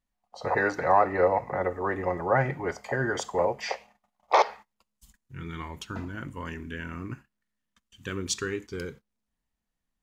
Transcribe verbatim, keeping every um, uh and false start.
So here's the audio out of the radio on the right with carrier squelch. And then I'll turn that volume down to demonstrate that